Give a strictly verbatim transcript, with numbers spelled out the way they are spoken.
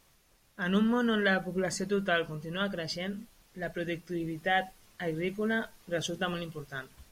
En un món on la població total continua creixent, la productivitat agrícola resulta molt important.